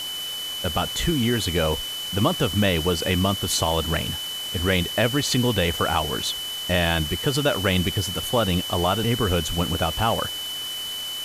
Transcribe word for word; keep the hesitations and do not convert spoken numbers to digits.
About two years ago, the month of May was a month of solid rain. It rained every single day for hours, and because of that rain, because of the flooding, a lot of neighborhoods went without power.